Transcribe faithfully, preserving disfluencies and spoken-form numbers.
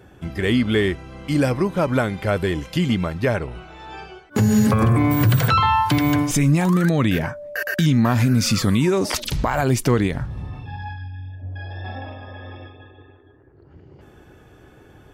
Increíble y la bruja blanca del Kilimanjaro. Señal Memoria. Imágenes y sonidos para la historia.